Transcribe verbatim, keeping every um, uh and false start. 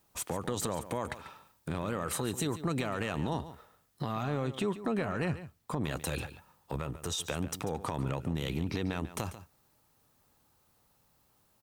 Straffbart og straffbart. Vi har i hvert fall ikke gjort noe gærlig ennå. Nei, vi har ikke gjort noe gærlig, kom jeg til, og ventet spent på hva kameraten egentlig mente.